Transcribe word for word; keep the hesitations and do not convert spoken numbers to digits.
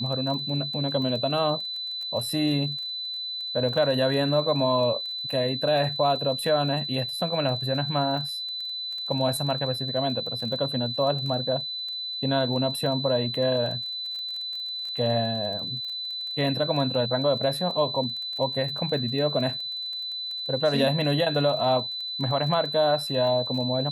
mejor una, una, una camioneta no, o sí, pero claro, ya viendo como que hay tres, cuatro opciones, y estas son como las opciones más, como esas marcas específicamente, pero siento que al final todas las marcas tienen alguna opción por ahí que, que, que entra como dentro del rango de precios o, com- o que es competitivo con esto. Pero claro, ya Sí, disminuyéndolo a mejores marcas y a como modelos